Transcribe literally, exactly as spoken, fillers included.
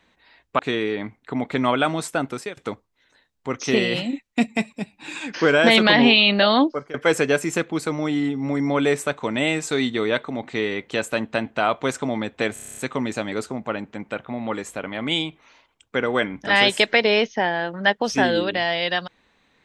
para que como que no hablamos tanto, ¿cierto? Porque Sí, fuera de me eso, como, imagino. porque pues ella sí se puso muy, muy molesta con eso y yo ya como que, que hasta intentaba pues como meterse con mis amigos como para intentar como molestarme a mí. Pero bueno, Ay, qué entonces pereza, una sí, acosadora era.